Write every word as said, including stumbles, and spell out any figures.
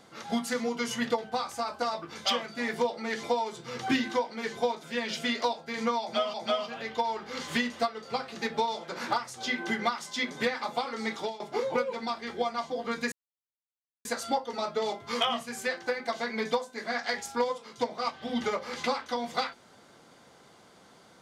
Goûte ces mots de suite, on passe à table. Tiens, dévore mes proses, picore mes prods. Viens, je vis hors des normes. Manger d'école, vite, t'as le plat qui déborde. Arstique, puis mastique, bien, avale mes groves. Plein de marijuana pour le dessert. Serre-moi comme un dope. Oui, c'est certain qu'avec mes dos, tes reins explosent. Ton rap boude, claque en vrac.